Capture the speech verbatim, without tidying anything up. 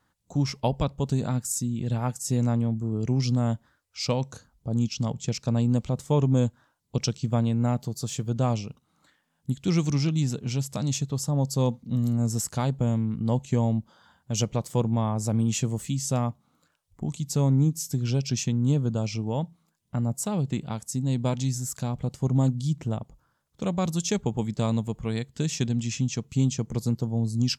Kurz opadł po tej akcji, reakcje na nią były różne, szok, paniczna ucieczka na inne platformy, oczekiwanie na to, co się wydarzy. Niektórzy wróżyli, że stanie się to samo co ze Skype'em, Nokią, że platforma zamieni się w Office'a. Póki co nic z tych rzeczy się nie wydarzyło, a na całej tej akcji najbardziej zyskała platforma GitLab, która bardzo ciepło powitała nowe projekty, siedemdziesiąt pięć procent zniżkę